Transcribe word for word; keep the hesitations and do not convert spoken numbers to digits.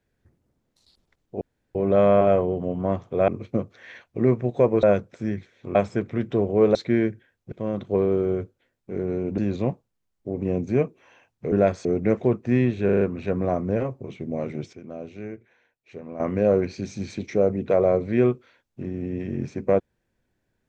Oh là, au moment, là, le pourquoi positif, là, c'est plutôt relâche que entre, euh, euh, disons, pour bien dire. Euh, Là, c'est- d'un côté, j'aime, j'aime la mer, parce que moi, je sais nager, j'aime la mer. Et si, si, si tu habites à la ville, et c'est pas